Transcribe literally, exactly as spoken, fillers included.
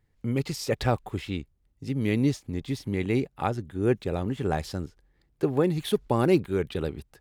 مےٚ چھےٚ سیٹھاہ خوشی ز میٲنس نیٚچوِس میلییہِ از گٲڑۍ چلاونٕچ لایسنٛس تہٕ وۄنۍ ہیٚکہ سُہ پانے گٲڑۍ چلٲوتھ۔